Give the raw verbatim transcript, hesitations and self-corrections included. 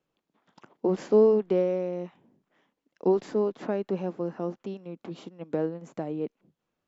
also there also try to have a healthy nutrition and balanced diet